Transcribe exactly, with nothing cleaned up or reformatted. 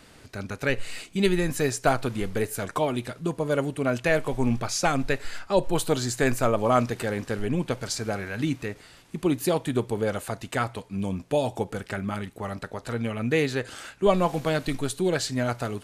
ottantatré, in evidenza è stato di ebbrezza alcolica. Dopo aver avuto un alterco con un passante, ha opposto resistenza alla volante che era intervenuta per sedare la lite. I poliziotti, dopo aver faticato non poco per calmare il quarantaquattrenne olandese, lo hanno accompagnato in questura e segnalata